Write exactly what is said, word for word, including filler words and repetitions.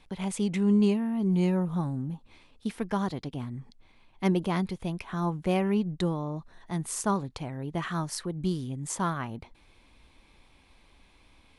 But as he drew nearer and nearer home, he forgot it again, and began to think how very dull and solitary the house would be inside.